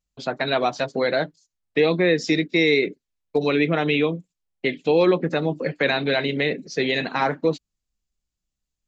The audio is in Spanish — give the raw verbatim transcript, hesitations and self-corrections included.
sacan la base afuera. Tengo que decir que, como le dijo un amigo, que todo lo que estamos esperando el anime se vienen arcos